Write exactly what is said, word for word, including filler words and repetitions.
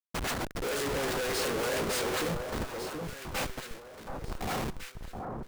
Everything's nice and wet and soaking.